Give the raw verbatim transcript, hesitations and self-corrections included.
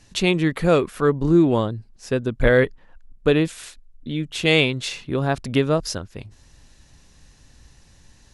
"Change your coat for a blue one," said the parrot. "But if you change, you'll have to give up something."